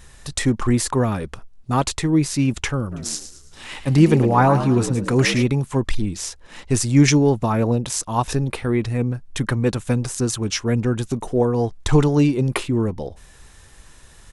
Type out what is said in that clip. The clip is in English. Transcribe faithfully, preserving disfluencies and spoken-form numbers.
to prescribe, not to receive terms. And even while he was negotiating for peace, his usual violence often carried him to commit offenses which rendered the quarrel totally incurable.